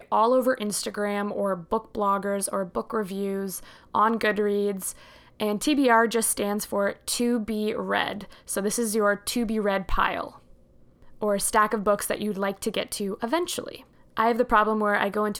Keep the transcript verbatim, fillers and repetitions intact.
all over Instagram or book bloggers or book reviews on Goodreads. And T B R just stands for to be read. So this is your to be read pile or a stack of books that you'd like to get to eventually. I have the problem where I go into